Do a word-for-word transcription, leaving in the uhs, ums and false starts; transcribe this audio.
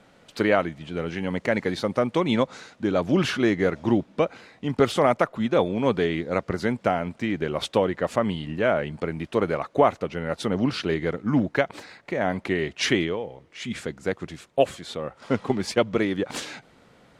della Geneomeccanica di Sant'Antonino, della Wulfschläger Group, impersonata qui da uno dei rappresentanti della storica famiglia, imprenditore della quarta generazione Wulfschläger, Luca, che è anche C E O, Chief Executive Officer, come si abbrevia,